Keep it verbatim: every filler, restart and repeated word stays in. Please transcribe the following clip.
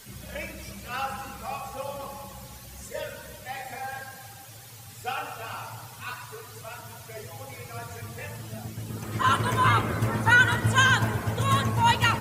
Ringstraßenkopfloch, Zirkbecken, Sonntag, achtundzwanzigster Juni neunzehnhundertvierzig.